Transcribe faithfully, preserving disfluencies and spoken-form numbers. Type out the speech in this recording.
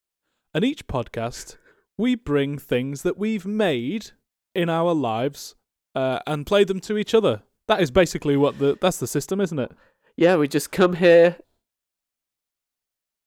And each podcast, we bring things that we've made in our lives uh, and play them to each other. That is basically what the that's the system, isn't it? Yeah, we just come here